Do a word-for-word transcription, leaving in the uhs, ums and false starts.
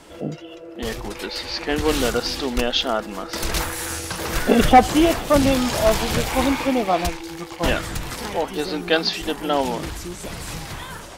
Ja gut, es ist kein Wunder, dass du mehr Schaden machst. Ich hab die jetzt von dem, äh, wo wir vorhin drin waren, hab ich die bekommen. Ja. Oh, hier sind ganz viele blaue.